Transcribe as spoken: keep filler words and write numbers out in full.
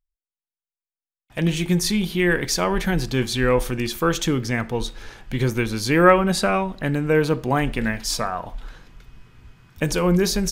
And as you can see here, Excel returns div zero for these first two examples because there's a zero in a cell and then there's a blank in a cell. And so in this instance,